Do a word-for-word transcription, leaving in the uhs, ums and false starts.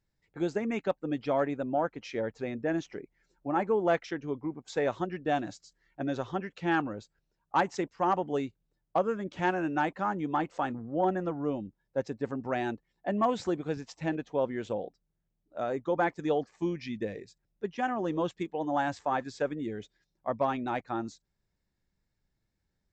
because they make up the majority of the market share today in dentistry. When I go lecture to a group of, say, one hundred dentists, and there's one hundred cameras, I'd say probably, other than Canon and Nikon, you might find one in the room that's a different brand, and mostly because it's ten to twelve years old. Uh, go back to the old Fuji days. But generally, most people in the last five to seven years are buying Nikons